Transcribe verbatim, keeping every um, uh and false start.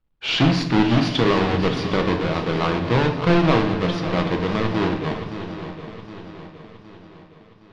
Ŝi studis ĉe la Universitato de Adelajdo kaj la Universitato de Melburno.